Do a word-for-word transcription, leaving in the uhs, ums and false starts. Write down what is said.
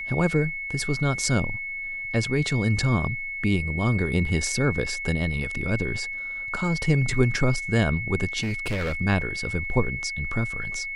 However, this was not so, as Rachel and Tom, being longer in his service than any of the others, caused him to entrust them with the chief care of matters of importance and preference.